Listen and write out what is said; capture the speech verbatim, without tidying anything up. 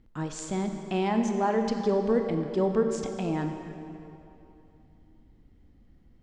I sent Anne's letter to Gilbert and Gilbert's to Anne.